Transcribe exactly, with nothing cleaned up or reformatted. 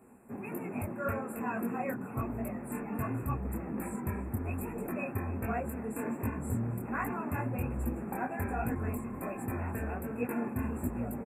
Women and girls have higher confidence and more competence. They tend to make wiser decisions. And I'm on my way to teach another daughter raising voice class about giving these skills.